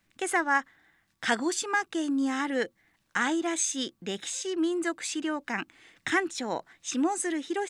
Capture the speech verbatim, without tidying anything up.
今朝は鹿児島県にある姶良市歴史民俗資料館館長下鶴博